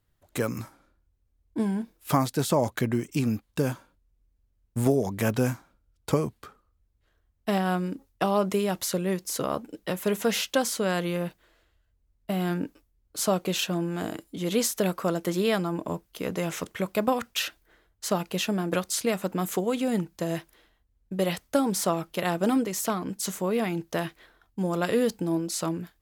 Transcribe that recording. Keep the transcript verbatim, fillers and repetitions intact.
boken mm. fanns det saker du inte vågade ta upp? Um, ja, det är absolut så. För det första så är det ju um, saker som jurister har kollat igenom och det har fått plocka bort. Saker som är brottsliga, för att man får ju inte berätta om saker, även om det är sant så får jag inte måla ut någon som